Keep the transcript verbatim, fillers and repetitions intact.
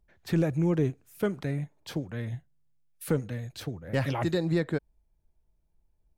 til at nu er det fem dage, to dage, fem dage, to dage. Ja, eller... det er den, vi har kørt.